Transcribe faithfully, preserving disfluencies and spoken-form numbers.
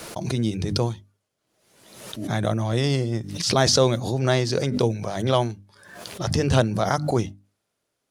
Ông khi nhìn thấy tôi. Ai đó nói slideshow ngày hôm nay giữa anh Tùng và anh Long là thiên thần và ác quỷ.